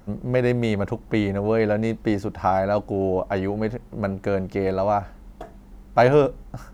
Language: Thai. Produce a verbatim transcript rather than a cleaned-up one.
ไม่ได้มีมาทุกปีนะเว้ยแล้วนี่ปีสุดท้ายแล้วกูอายุไม่มันเกินเกณฑ์แล้วว่ะไปเถอะ